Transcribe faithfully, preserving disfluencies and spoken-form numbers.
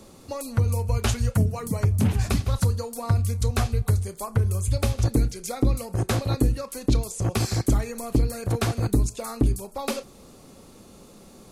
Man well over three hour right. If I saw you wanted to manifest the fabulous, give out identity, I go love it. Come on and your features so time of your life, woman, you just can't give up.